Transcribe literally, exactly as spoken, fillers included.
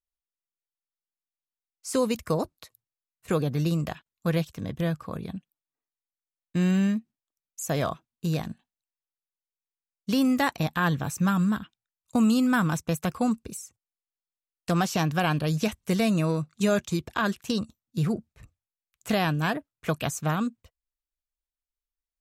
Sovit gott? Frågade Linda och räckte mig brödkorgen. Mm, sa jag igen. Linda är Alvas mamma och min mammas bästa kompis. De har känt varandra jättelänge och gör typ allting ihop. Tränar, plockar svamp,